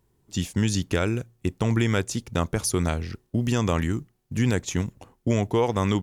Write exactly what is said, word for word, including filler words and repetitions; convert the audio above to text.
motif musical est emblématique d'un personnage, ou bien d'un lieu, d'une action, ou encore d'un objet.